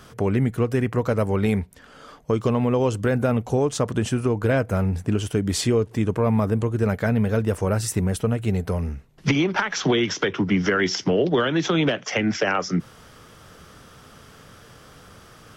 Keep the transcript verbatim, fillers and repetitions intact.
πολύ μικρότερη προκαταβολή. Ο οικονομολόγος Brendan Coates από το Ινστιτούτο Grattan δήλωσε στο έι μπι σι ότι το πρόγραμμα δεν πρόκειται να κάνει μεγάλη διαφορά στις τιμές των ακινήτων. The impacts we expect will be very small. We're only talking about ten thousand